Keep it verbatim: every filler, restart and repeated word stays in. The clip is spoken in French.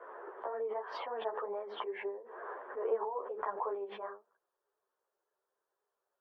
Dans les versions japonaises du jeu, le héros est un collégien.